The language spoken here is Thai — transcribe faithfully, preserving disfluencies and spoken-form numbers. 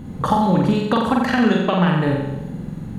ข้อมูลที่ก็ค่อนข้างลึกประมาณนึง